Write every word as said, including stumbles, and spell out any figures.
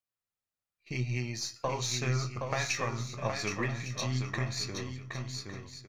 He is also a patron of the Refugee Council.